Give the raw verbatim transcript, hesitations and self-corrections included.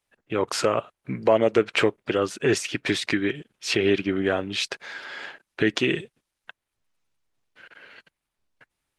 Yoksa bana da çok biraz eski püskü bir şehir gibi gelmişti. Peki